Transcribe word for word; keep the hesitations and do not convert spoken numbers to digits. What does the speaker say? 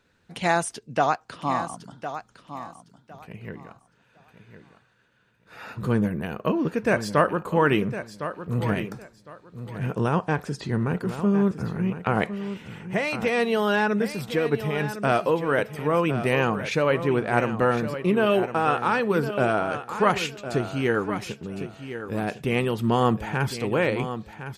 Cast dot com. Okay, here you go. Okay, here you go. I'm going there now. Oh, look at that. Start recording. Look at that. Start recording. Okay. Start recording. Okay. Allow access to your microphone. All right. All right. Hey, Daniel and Adam. This is Joe Batanz uh, over at Throwing Down, a show I do with Adam Burns. You know, uh, I was uh, crushed to hear recently that Daniel's mom passed away.